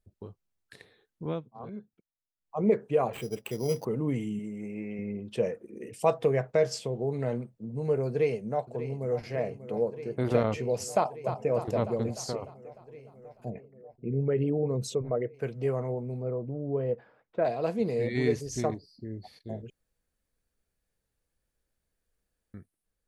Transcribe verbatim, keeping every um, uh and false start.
A Vabbè. me, a me piace perché comunque lui, cioè, il fatto che ha perso con il numero tre, no col numero cento, te- cioè, ci può Esatto. stare, quante Ci volte fa abbiamo visto pensare. eh, i numeri uno, insomma, che perdevano col numero due, cioè, alla fine Sì, pure sì, sessanta. sì, sì.